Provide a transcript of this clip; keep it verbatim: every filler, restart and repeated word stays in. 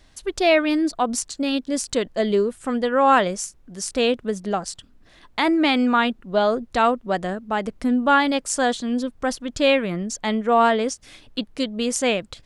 Presbyterians obstinately stood aloof from the Royalists, the state was lost, and men might well doubt whether, by the combined exertions of Presbyterians and Royalists, it could be saved.